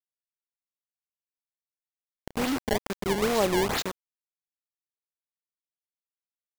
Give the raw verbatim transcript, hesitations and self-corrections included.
фильм про кузьму олечу